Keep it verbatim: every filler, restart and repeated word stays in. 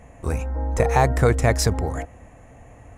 to AGCO Tech Support.